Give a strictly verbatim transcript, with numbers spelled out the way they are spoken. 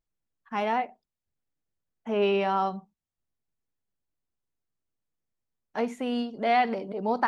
Hay đấy. Thì uh, a xê để để để mô tả